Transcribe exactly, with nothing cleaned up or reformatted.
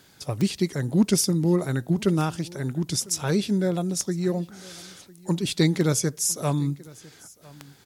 Es war wichtig, ein gutes Symbol, eine gute Nachricht, ein gutes Zeichen der Landesregierung. Und ich denke, dass jetzt ähm,